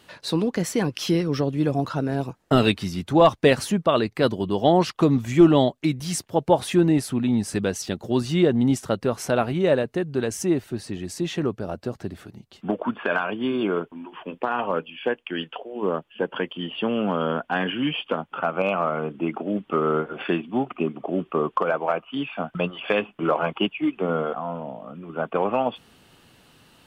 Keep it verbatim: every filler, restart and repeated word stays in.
sont donc assez inquiets aujourd'hui, Laurent Kramer. Un réquisitoire perçu par les cadres d'Orange comme violent et disproportionné, souligne Sébastien Crozier, administrateur salarié à la tête de la C F E C G C chez l'opérateur téléphonique. Beaucoup de salariés euh, nous font part du fait qu'ils trouvent cette réquisition euh, injuste à travers euh, des groupes euh, Facebook, des groupes euh, collaboratifs, manifestent leur inquiétude euh, en nous interrogeant.